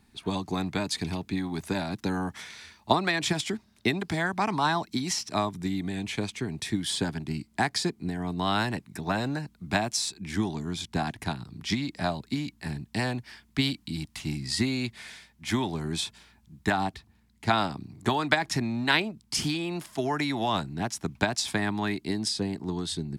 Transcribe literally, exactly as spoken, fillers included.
as well. Glenn Betts can help you with that. They're on Manchester, in De Pere, about a mile east of the Manchester and two seventy exit, and they're online at glenn betts jewelers dot com. G L E N N B E T Z, jewelers dot com. Going back to nineteen forty-one, that's the Betts family in Saint Louis in the